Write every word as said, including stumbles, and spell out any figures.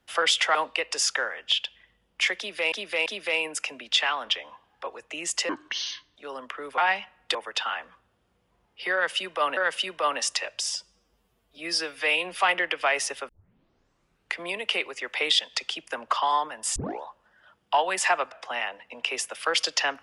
First try, don't get discouraged. Tricky vein, vein, veins can be challenging, but with these tips, you'll improve over time. Here are a few bonus, here are a few bonus tips. Use a vein finder device if a communicate with your patient to keep them calm and cool. Always have a plan in case the first attempt